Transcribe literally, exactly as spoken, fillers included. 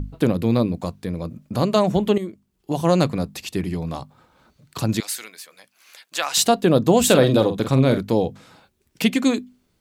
っていうのはどうなるのかっていうのがだんだん本当に分からなくなってきているような感じがするんですよね。じゃあ明日っていうのはどうしたらいいんだろうって考えると結局